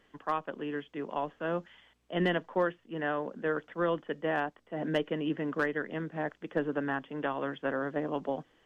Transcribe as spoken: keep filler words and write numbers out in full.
nonprofit leaders do also. And then, of course, you know, they're thrilled to death to make an even greater impact because of the matching dollars that are available.